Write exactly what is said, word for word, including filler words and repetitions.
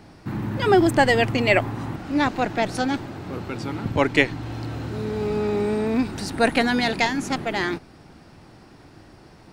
No me gusta deber dinero. No, por persona. ¿Por persona? ¿Por qué? Mm, pues porque no me alcanza para...